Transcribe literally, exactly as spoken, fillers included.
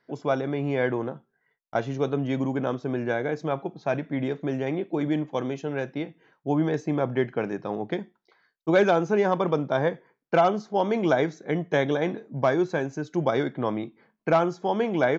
उस वाले में ही ऐड होना। आशीष गौतम जी गुरु के नाम से मिल जाएगा, इसमें आपको सारी पीडीएफ मिल जाएंगी, कोई भी इंफॉर्मेशन रहती है वो भी मैं इसी में अपडेट कर देता हूँ। ओके, तो गाइस आंसर यहाँ पर बनता है transforming lives and tagline biosciences to bio economy. Transforming life